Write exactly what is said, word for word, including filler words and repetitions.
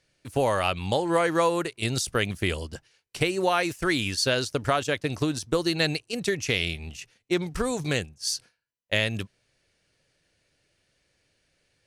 for uh, Mulroy Road in Springfield. K Y three says the project includes building an interchange, improvements, and